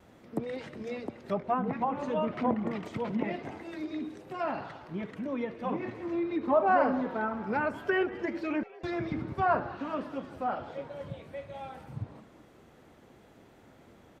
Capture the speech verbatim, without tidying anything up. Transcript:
Nie, nie, to pan podszedł i kopnął człowieka. Nie pluj mi w twarz. Nie pluje to. Nie pluj mi w twarz. Pan. Następny, który pluje mi w twarz. Prosto w twarz.